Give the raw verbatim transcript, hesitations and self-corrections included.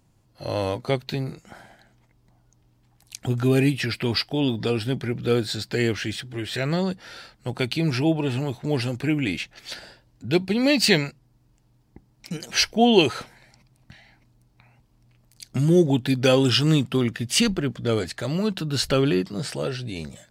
Как-то вы говорите, что в школах должны преподавать состоявшиеся профессионалы, но каким же образом их можно привлечь? Да, понимаете, в школах могут и должны только те преподавать, кому это доставляет наслаждение.